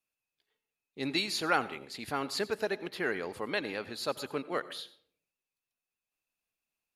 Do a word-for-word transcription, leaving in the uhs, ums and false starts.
In these surroundings, he found sympathetic material for many of his subsequent works.